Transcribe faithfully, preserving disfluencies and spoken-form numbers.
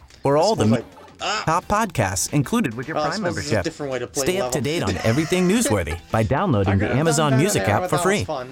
For all the like, ah. top podcasts included with your oh, Prime membership. Stay level. up to date on everything newsworthy by downloading the Amazon Music app for free.